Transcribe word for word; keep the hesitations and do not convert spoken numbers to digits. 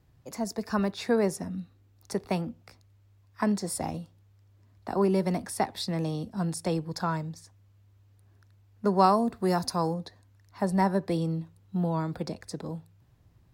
It has become a truism to think and to say that we live in exceptionally unstable times. The world, we are told, has never been more unpredictable.